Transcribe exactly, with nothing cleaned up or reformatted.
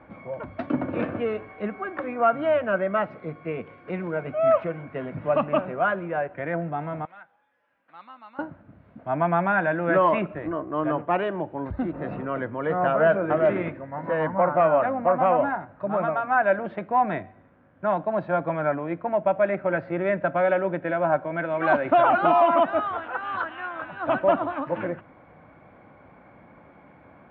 Eh, el cuento iba bien, además este, era una descripción intelectualmente válida. ¿Querés un mamá, mamá? ¿Mamá, mamá? Mamá, mamá, la luz no, existe. No, no, no, paremos con los chistes si no les molesta. No, a ver, a ver, chico, mamá, sí, mamá. Por favor, por mamá, favor. Mamá, ¿Cómo mamá, mamá, la luz se come. No, ¿cómo se va a comer la luz? ¿Y cómo papá le dijo a la sirvienta, apaga la luz que te la vas a comer doblada? No, no, no, no, no. ¿Vos querés?